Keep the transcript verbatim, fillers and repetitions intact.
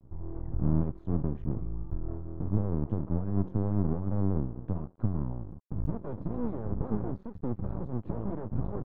Mitsubishi. Go to Grand Touring Waterloo dot com. Get a ten-year, one hundred sixty thousand kilometer power